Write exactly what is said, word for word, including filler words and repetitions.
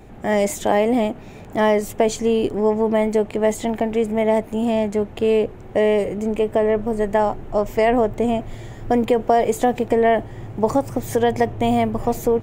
style हैं, specially वो women जो कि वेस्टर्न कंट्रीज़ में रहती हैं, जो कि जिनके कलर बहुत ज़्यादा फेयर होते हैं, उनके ऊपर इस तरह के कलर बहुत खूबसूरत लगते हैं, बहुत सूट